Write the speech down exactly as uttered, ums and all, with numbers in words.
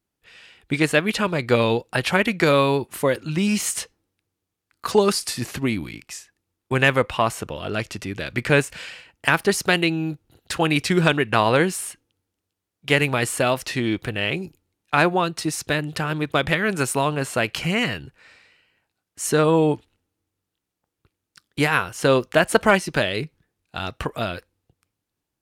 Because every time I go, I try to go for at least close to three weeks. Whenever possible, I like to do that. Because after spending two thousand two hundred dollars getting myself to Penang, I want to spend time with my parents as long as I can. So, yeah, so that's the price you pay. Uh, pr- uh,